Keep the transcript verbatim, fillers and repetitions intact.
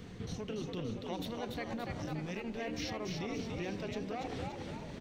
hotel উত্তর Cox's Bazar Teknaf marine drive সড়ক দিয়ে প্রিয়াঙ্কা চোপড়া